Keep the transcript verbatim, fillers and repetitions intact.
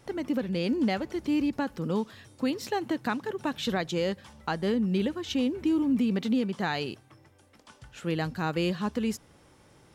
මැතිවරණයෙන් නැවත තේරීපත් වුණු ක්වීන්ස්ලන්ත කම්කරු පක්ෂ රජය අද නිල වශයෙන් දියුරුම් දීමට නියමිතයි. ශ්‍රී ලංකාවේ හතළිස්